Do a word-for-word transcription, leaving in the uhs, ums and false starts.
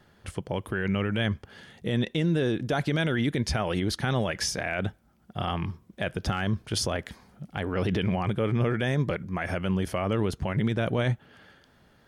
football career at Notre Dame. And in the documentary, you can tell he was kind of like sad um, at the time, just like, I really didn't want to go to Notre Dame, but my heavenly Father was pointing me that way.